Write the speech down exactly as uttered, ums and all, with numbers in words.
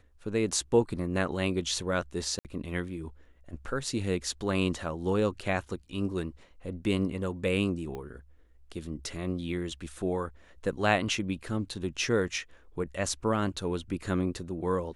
for they had spoken in that language throughout this second interview, and Percy had explained how loyal Catholic England had been in obeying the order, given ten years before, that Latin should become to the Church what Esperanto was becoming to the world.